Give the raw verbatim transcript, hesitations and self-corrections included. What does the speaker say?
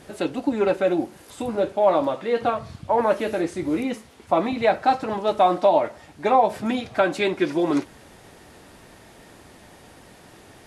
Se duke ju referu sulmet para më atleta, ana tjetër e sigurisë, familja katërmbëdhjetë antar, gra o fëmijë kanë qenë këtë vomën.